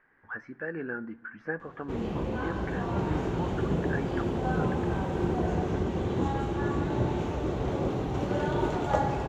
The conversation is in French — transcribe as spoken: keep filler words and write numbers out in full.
Le principal est l'un des plus importants monuments néoclassiques autorisés à y trouver.